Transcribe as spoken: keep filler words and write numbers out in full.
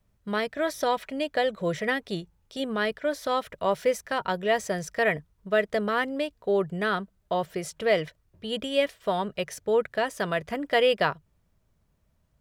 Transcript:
Microsoft ने कल घोषणा की कि माइक्रोसॉफ़्ट ऑफ़िस का अगला संस्करण वर्तमान में कोड नाम office twelve PDF form export का समर्थन करेगा।